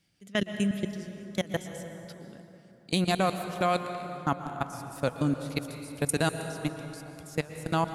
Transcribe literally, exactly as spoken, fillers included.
Ett väldigt inflytelserika dessa senatorer. Inga lagförslag hamnar alltså för underskrift hos presidenten som inte också har passerat senaten.